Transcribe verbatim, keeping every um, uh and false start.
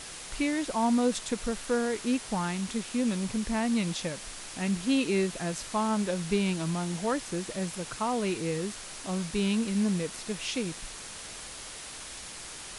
appears almost to prefer equine to human companionship, and he is as fond of being among horses as the collie is of being in the midst of sheep.